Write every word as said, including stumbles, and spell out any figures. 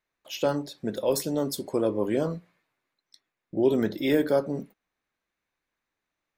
Stand, mit Ausländern zu kollaborieren, wurde mit Ehegatten